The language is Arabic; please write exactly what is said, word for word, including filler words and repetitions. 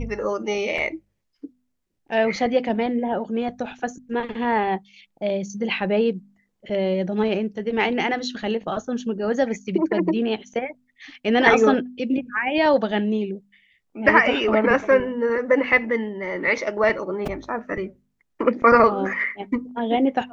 في الأغنية يعني. آه، وشادية كمان لها أغنية تحفة اسمها آه، سيد الحبايب. آه، يا ضنايا انت دي، مع ان انا مش مخلفة اصلا، مش متجوزة، بس بتوديني احساس ان انا اصلا أيوة، ابني معايا وبغني له. ده يعني حقيقي، تحفة برضو واحنا أصلا خالص. بنحب ن- نعيش أجواء الأغنية، مش عارفة ليه. من فراغ. اه يعني اغاني تحفة.